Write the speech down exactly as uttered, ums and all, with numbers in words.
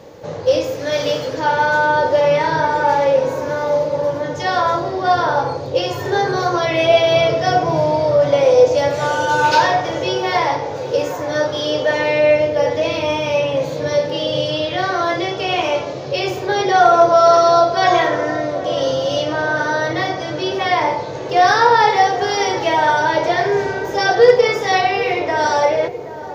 इसम लिखा गया, इसम ऊंचा हुआ, इसम मोहरे कबूल शफाअत भी है। इसम की बरकतें, इसम की रौनकें, इसम लोहो कलम की इमानत भी है। क्या अरब क्या अजम सबके